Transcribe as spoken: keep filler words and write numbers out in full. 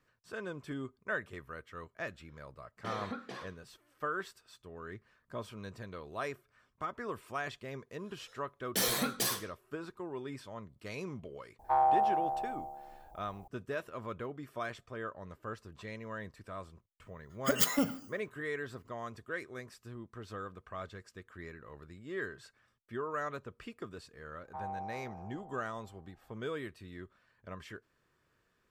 send them to nerdcaveretro at gmail dot com. And this first story comes from Nintendo Life. Popular Flash game Indestructo Tank to get a physical release on Game Boy Digital too. Um, the death of Adobe Flash Player on the first of January in two thousand twenty-one. Many creators have gone to great lengths to preserve the projects they created over the years. If you're around at the peak of this era, then the name Newgrounds will be familiar to you, and I'm sure